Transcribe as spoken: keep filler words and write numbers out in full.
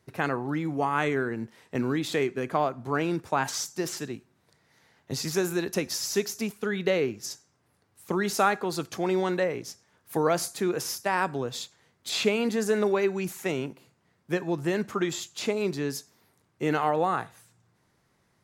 They kind of rewire and, and reshape. They call it brain plasticity. And she says that it takes sixty-three days, three cycles of twenty-one days, for us to establish changes in the way we think that will then produce changes in our life.